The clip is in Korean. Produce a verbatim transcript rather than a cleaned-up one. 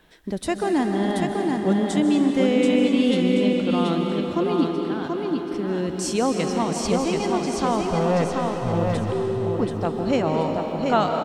근데 최근에는, 최근에는 원주민들이 있는 그런 그 커뮤니티나 커뮤니티 그 지역에서 재생에너지 사업을 좀 하고 있다고 해요. 그러니까